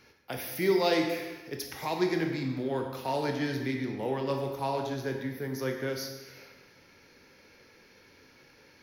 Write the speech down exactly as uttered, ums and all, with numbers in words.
I feel like it's probably going to be more colleges, maybe lower level colleges that do things like this.